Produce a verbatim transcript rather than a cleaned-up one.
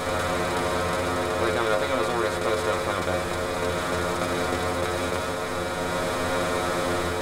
Wait, no, I think I was already supposed to have found that.